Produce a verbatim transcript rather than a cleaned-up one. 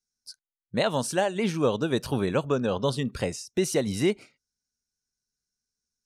Mais avant cela, les joueurs devaient trouver leur bonheur dans une presse spécialisée